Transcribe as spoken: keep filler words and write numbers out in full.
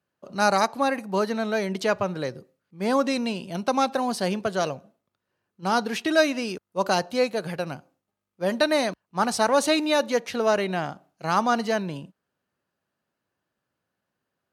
నా రాకుమారుడికి భోజనంలో ఎండిచేప అందలేదు. మేము దీన్ని ఎంతమాత్రం సహింపజాలం. నా దృష్టిలో ఇది ఒక అత్యయిక ఘటన. వెంటనే మన సర్వసైన్యాధ్యక్షుల వారైన రామానుజాన్ని